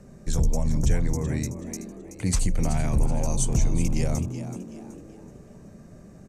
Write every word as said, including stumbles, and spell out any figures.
It's on first of January. Please keep an eye out on all our social media.